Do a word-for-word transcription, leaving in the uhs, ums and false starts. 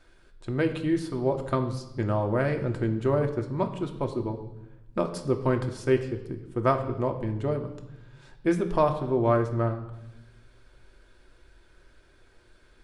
to make use of what comes in our way and to enjoy it as much as possible, not to the point of satiety, for that would not be enjoyment, is the part of a wise man.